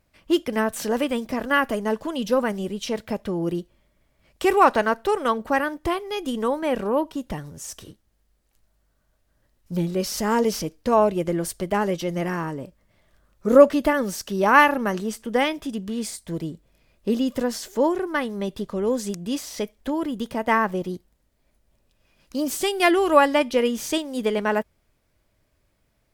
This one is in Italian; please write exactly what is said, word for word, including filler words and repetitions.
Ignaz la vede incarnata in alcuni giovani ricercatori che ruotano attorno a un quarantenne di nome Rokitansky. Nelle sale settorie dell'ospedale generale, Rokitansky arma gli studenti di bisturi e li trasforma in meticolosi dissettori di cadaveri. Insegna loro a leggere i segni delle malattie